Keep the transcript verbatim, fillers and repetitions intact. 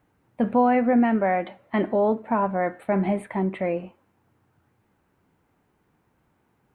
The boy remembered an old proverb from his country.